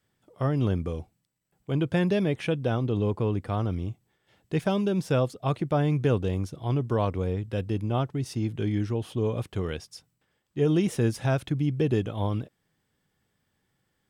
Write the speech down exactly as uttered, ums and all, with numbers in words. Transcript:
are in limbo. When the pandemic shut down the local economy, they found themselves occupying buildings on a Broadway that did not receive the usual flow of tourists. Their leases have to be bidded on